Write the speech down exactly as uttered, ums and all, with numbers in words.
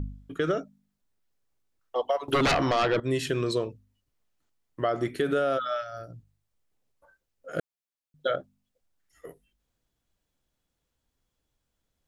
كده، فبرضه لا ما عجبنيش النظام. بعد كده لا